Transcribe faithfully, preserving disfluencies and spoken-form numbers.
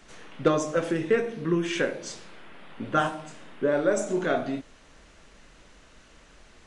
Does Efe hate blue shirts? That, well, let's look at the